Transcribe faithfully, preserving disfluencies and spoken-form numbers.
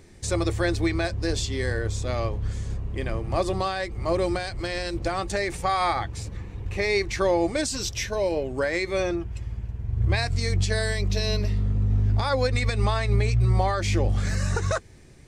Some of the friends we met this year, so, you know, Muzzle Mike, Moto Matt Man, Dante Fox, Cave Troll, Missus Troll, Raven, Matthew Charrington. I wouldn't even mind meeting Marshall.